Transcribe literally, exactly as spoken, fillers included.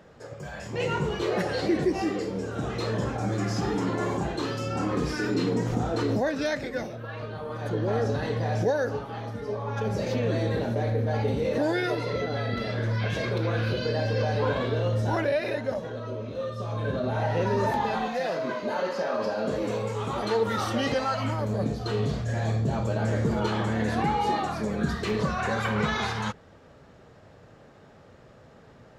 I'm in the city. I'm in the city. Where's Jackie go? To work. Work. Just a For real? Where the hell go? I'm gonna be sneaking like a motherfucker.